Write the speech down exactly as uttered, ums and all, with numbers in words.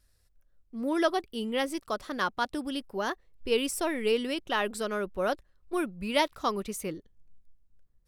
মোৰ লগত ইংৰাজীত কথা নাপাতো বুলি কোৱা পেৰিছৰ ৰে'লৱে' ক্লাৰ্কজনৰ ওপৰত মোৰ বিৰাট খং উঠিছিল।